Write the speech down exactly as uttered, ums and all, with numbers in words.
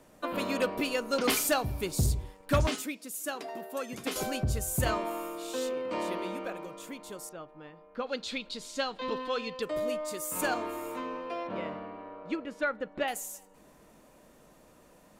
For you to be a little selfish. Go and treat yourself before you deplete yourself. Shit, Jimmy, you better go treat yourself, man. Go and treat yourself before you deplete yourself. Yeah, you deserve the best.